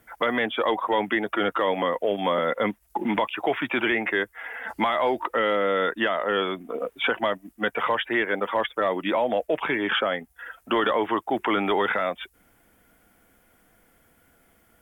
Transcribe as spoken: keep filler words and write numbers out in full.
waar mensen ook gewoon binnen kunnen komen om uh, een, een bakje koffie te drinken. Maar ook uh, ja, uh, zeg maar met de gastheren en de gastvrouwen die allemaal opgericht zijn door de overkoepelende orgaans.